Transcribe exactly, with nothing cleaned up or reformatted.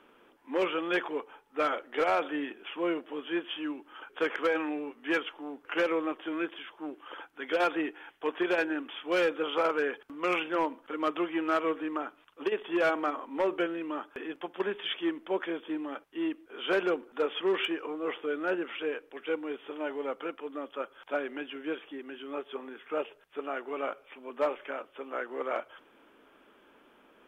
Može neko da gradi svoju poziciju crkvenu, vjersku, kleronacionalističku, da gradi potiranjem svoje države, mržnjom prema drugim narodima, litijama, modbenima i populističkim pokretima i željom da sruši ono što je najljepše, po čemu je Crna Gora prepoznata, taj međuvjerski i međunacionalni sklas Crna Gora, slobodarska Crna Gora.